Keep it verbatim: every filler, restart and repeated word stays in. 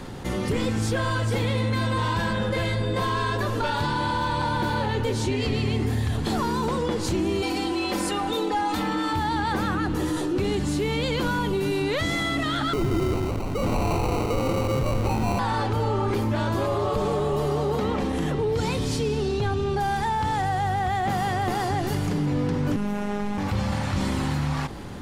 뒤처지면 안 된다는 말 대신 지금 이 순간 끝이 아니라 하고 있다고 외치면 돼.